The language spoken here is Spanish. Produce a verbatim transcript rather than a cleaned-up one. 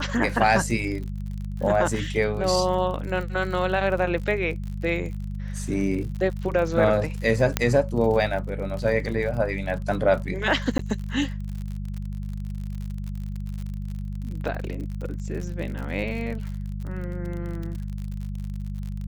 Qué fácil. ¿Cómo así que ush? No, no, no, no, la verdad le pegué de, Sí. de pura No, suerte. esa, esa estuvo buena, pero no sabía que le ibas a adivinar tan rápido. Dale, entonces ven a ver. Mm,